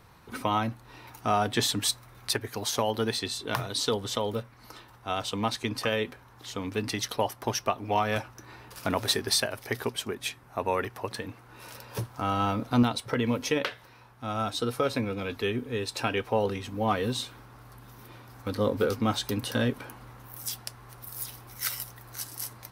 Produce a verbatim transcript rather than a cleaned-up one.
fine. Uh, just some typical solder. This is uh, silver solder, uh, some masking tape, some vintage cloth pushback wire, and obviously the set of pickups which I've already put in. Um, and that's pretty much it. Uh, so the first thing I'm going to do is tidy up all these wires with a little bit of masking tape.